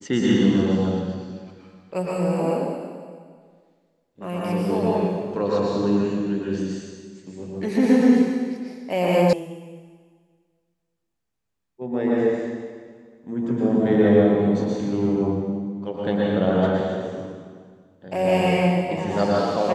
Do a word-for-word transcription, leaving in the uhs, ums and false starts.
Seria Aham. Ai, que fazer bom. uma próxima leitura do exercício. Por favor. É, Bom, mas muito bom ver alguém conseguindo colocar em prática é, esses hábitos